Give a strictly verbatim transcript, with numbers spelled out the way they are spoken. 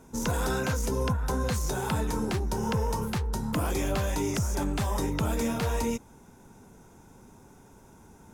За разлуку, за любовь, поговори со мной, поговори.